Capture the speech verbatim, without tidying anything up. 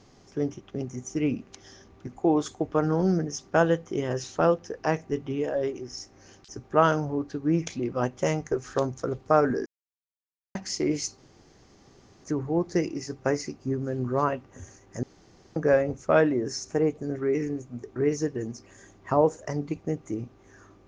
twenty twenty-three, because Kopanong municipality has failed to act. The D A is supplying water weekly by tanker from Philippolis. Access to water is a basic human right, and ongoing failures threaten residents' health and dignity.